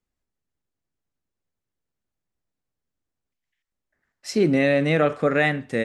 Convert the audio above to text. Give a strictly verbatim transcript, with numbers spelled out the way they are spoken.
Sì, ne, ne ero al corrente.